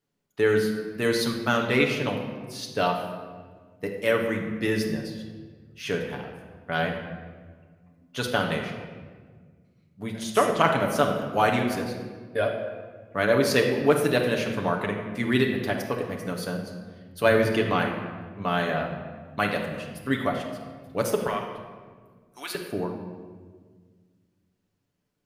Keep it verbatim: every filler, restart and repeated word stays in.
There's there's some foundational stuff that every business should have, right? Just foundational. We started talking about some of them. Why do you exist? Yeah. Right? I always say, what's the definition for marketing? If you read it in a textbook, it makes no sense. So I always give my my uh, my definitions. Three questions. What's the product? Who is it for?